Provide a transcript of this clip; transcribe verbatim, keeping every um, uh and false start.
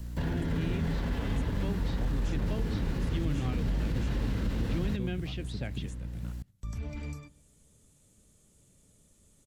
Folks, you are not alone. Join the membership section.